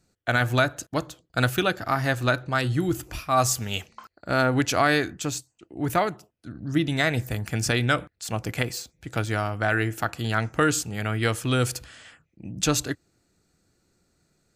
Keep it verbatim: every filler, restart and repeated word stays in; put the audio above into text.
And I've let... What? And I feel like I have let my youth pass me. Uh, which I just, without reading anything, can say no, it's not the case. Because you're a very fucking young person, you know, you have lived just a